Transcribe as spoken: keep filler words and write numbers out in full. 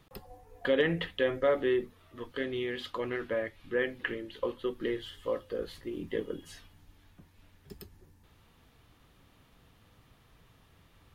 Current Tampa Bay Buccaneers cornerback Brent Grimes also plays for the Sea Devils.